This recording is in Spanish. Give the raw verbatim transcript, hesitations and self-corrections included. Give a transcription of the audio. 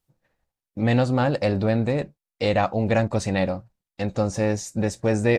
Menos mal, el duende era un gran cocinero. Entonces, después de